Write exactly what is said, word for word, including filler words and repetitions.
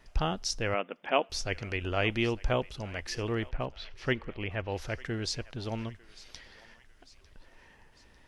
parts. There are the palps. They can be labial palps or maxillary palps, frequently have olfactory receptors on them.